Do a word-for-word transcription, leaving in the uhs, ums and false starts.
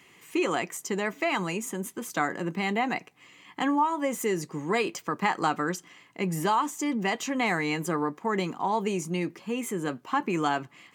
Felix to their family since the start of the pandemic. And while this is great for pet lovers, exhausted veterinarians are reporting all these new cases of puppy love